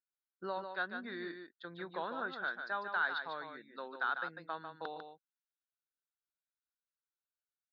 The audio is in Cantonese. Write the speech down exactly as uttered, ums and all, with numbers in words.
落緊雨，仲要趕去長洲大菜園路打乒乓波